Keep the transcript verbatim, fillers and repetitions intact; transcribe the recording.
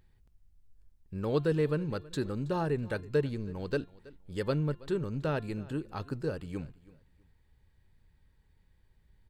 நோதலெவன் மற்று நொந்தாரென் றஃதறியுங் நோதல் எவன்மற்று நொந்தார் என்று அஃது அறியும்.